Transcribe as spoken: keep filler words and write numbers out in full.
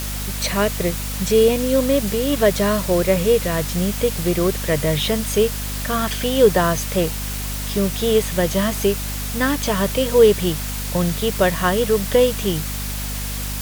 छात्र जे N you में बेवजह हो रहे राजनीतिक विरोध प्रदर्शन से काफी उदास थे, क्योंकि इस वजह से ना चाहते हुए भी उनकी पढ़ाई रुक गई थी।